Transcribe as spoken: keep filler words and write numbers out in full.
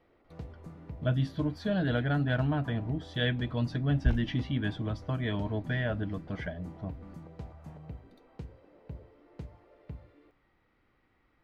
La distruzione della Grande Armata in Russia ebbe conseguenze decisive sulla storia europea dell'Ottocento.